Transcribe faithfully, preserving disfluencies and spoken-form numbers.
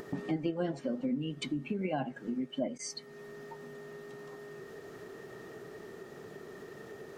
and the oil filter need to be periodically replaced.